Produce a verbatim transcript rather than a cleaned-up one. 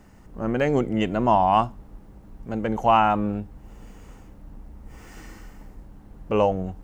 มันไม่ได้หงุดหงิดนะหมอมันเป็นความปลง